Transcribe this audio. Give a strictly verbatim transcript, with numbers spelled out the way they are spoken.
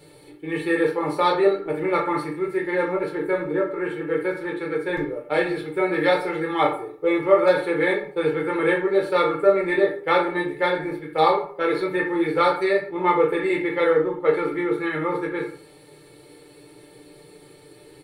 și niște responsabili, atrimind la Constituție că nu respectăm drepturile și libertățile cetățenilor. Aici discutăm de viață și de moarte. Vă implor, dragi ceveni, să respectăm regulile, să ajutăm indirect cadrele medicale din spital, care sunt epuizate în urma bătăliei pe care o duc cu acest virus nemenos de peste